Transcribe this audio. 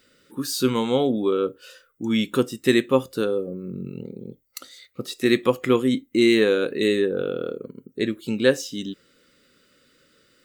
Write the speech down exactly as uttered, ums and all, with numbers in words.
Du coup, ce moment où, euh, où il, quand il téléporte, euh, quand il téléporte Laurie et, euh, et, euh, et Looking Glass, il,